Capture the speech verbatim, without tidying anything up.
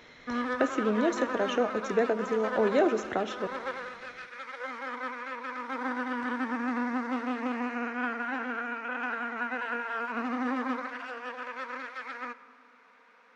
Спасибо, у меня все хорошо. У тебя как дела? Ой, я уже спрашивала.